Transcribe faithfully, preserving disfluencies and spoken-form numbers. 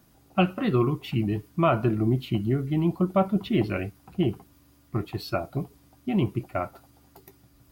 Alfredo lo uccide, ma dell'omicidio viene incolpato Cesare che, processato, viene impiccato.